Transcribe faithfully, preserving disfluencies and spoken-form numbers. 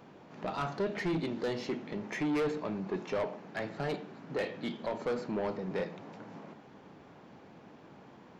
But after three internships and three years on the job, I find that it offers more than that.